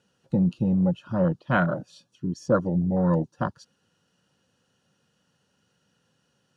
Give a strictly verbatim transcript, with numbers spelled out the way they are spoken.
and came much higher tariffs through several moral tax.